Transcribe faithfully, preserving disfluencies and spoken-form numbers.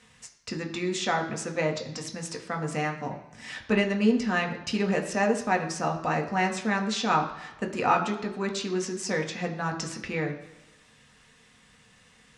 to the due sharpness of edge and dismissed it from his anvil. But in the meantime, Tito had satisfied himself by a glance round the shop that the object of which he was in search had not disappeared.